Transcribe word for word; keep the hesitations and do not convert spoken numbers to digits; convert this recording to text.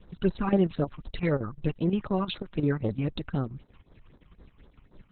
beside himself with terror that any cause for fear had yet to come.